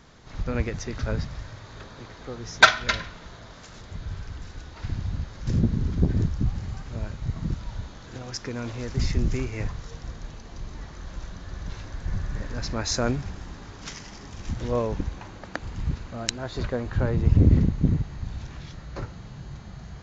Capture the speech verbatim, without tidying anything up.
Don't want to get too close. You can probably see it there. Right. I don't know what's going on here. This shouldn't be here. Yeah, that's my son. Whoa. Right, now she's going crazy.